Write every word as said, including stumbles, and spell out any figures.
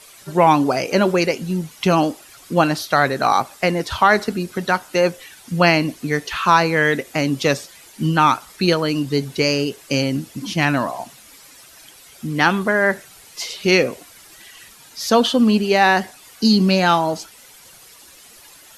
wrong way, in a way that you don't want to start it off. And it's hard to be productive when you're tired and just not feeling the day in general. Number two, social media, emails,